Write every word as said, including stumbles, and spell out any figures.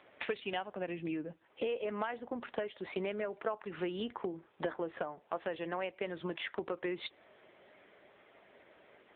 te fascinava quando eras miúda? É, é mais do que um pretexto. O cinema é o próprio veículo da relação. Ou seja, não é apenas uma desculpa para existir.